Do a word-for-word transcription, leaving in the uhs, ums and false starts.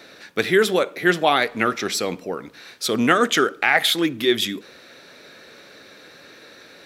But here's what, here's why nurture is so important. So nurture actually gives you